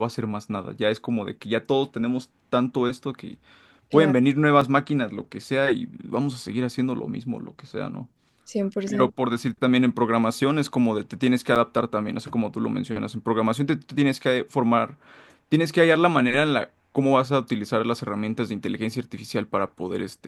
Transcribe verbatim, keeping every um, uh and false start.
va a ser más nada. Ya es como de que ya todos tenemos tanto esto que pueden Claro, venir nuevas máquinas, lo que sea, y vamos a seguir haciendo lo mismo, lo que sea, ¿no? Pero cien por ciento. por decir también en programación es como de te tienes que adaptar también, así como tú lo mencionas. En programación te, te tienes que formar, tienes que hallar la manera en la cómo vas a utilizar las herramientas de inteligencia artificial para poder este,